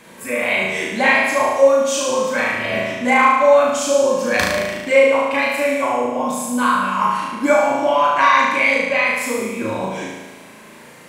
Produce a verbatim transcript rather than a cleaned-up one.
Let your own children, their own children, they look at your wombs now. Your mother gave birth to you.